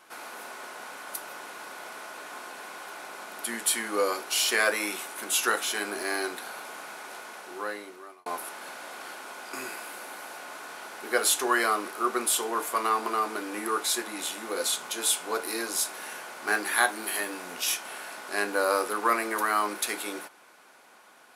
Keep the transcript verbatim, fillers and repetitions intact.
due to uh, shoddy construction and rain runoff. We've got a story on urban solar phenomenon in New York City's U S Just what is Manhattanhenge? And uh, they're running around taking